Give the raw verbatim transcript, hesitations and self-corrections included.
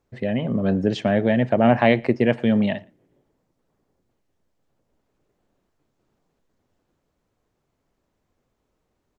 يعني ما بنزلش معاكم يعني، فبعمل حاجات كتيرة في يومي يعني.